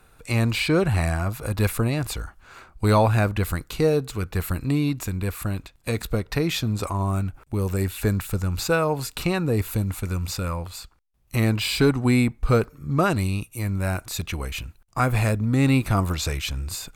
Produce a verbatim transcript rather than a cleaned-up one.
and should have a different answer. We all have different kids with different needs and different expectations on, will they fend for themselves? Can they fend for themselves? And should we put money in that situation? I've had many conversations